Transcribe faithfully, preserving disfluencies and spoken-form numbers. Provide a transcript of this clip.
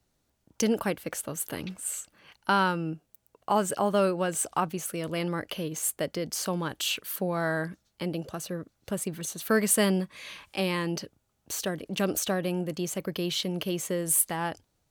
didn't quite fix those things. Um, as, although it was obviously a landmark case that did so much for ending Plessy versus Ferguson and starting jump-starting the desegregation cases that